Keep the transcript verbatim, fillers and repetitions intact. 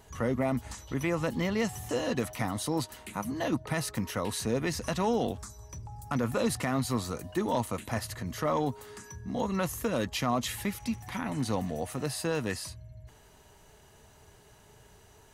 programme revealed that nearly a third of councils have no pest control service at all. And of those councils that do offer pest control, more than a third charge fifty pounds or more for the service.